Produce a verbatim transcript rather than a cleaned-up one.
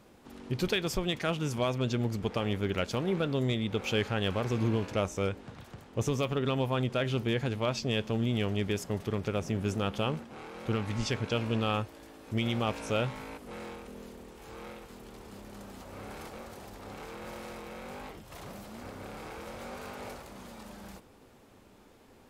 I tutaj dosłownie każdy z was będzie mógł z botami wygrać. Oni będą mieli do przejechania bardzo długą trasę. Bo są zaprogramowani tak, żeby jechać właśnie tą linią niebieską, którą teraz im wyznaczam. Którą widzicie chociażby na minimapce.